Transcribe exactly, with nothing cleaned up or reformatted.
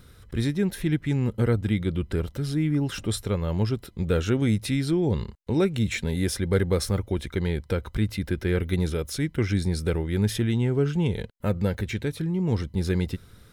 Президент Филиппин Родриго Дутерте заявил, что страна может даже выйти из ООН. Логично, если борьба с наркотиками так претит этой организации, то жизнь и здоровье населения важнее. Однако читатель не может не заметить